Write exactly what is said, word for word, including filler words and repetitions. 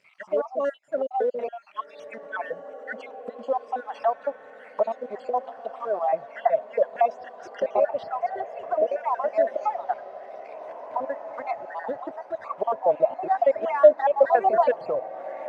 You're going to the shelter. What happened to shelter in the clearway? Okay, good. Nice. Get the shelter. You're typically work on that. You're essential.